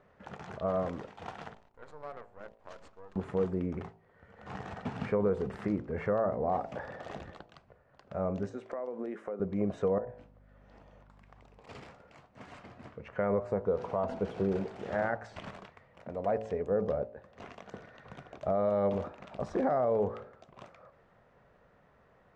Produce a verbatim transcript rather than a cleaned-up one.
Um, there's a lot of red parts going for the shoulders and feet. There sure are a lot. Um, this is probably for the beam sword, which kind of looks like a cross between an axe and a lightsaber, but um, I'll see how